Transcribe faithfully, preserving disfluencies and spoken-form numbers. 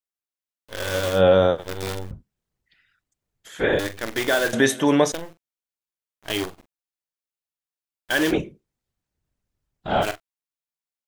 آه، في كان بيجي على سبيس تون مثلا. ايوه. انمي. آه لا.